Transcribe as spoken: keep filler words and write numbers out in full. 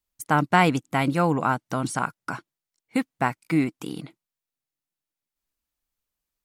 Staan päivittäin jouluaattoon saakka. Hyppää kyytiin.